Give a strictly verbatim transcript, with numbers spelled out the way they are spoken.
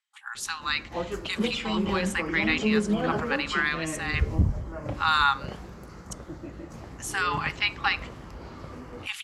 So like give people a voice, like great ideas can come from anywhere, I always say. Um, so I think like if